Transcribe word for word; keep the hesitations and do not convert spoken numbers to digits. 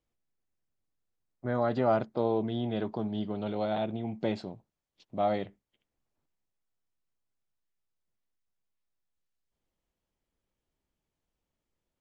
Me voy a llevar todo mi dinero conmigo, no le voy a dar ni un peso. Va a ver.